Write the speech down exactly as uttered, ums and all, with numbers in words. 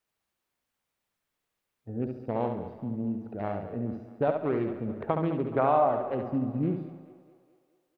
And this psalmist, he needs God, and he's separated from coming to God as he used to.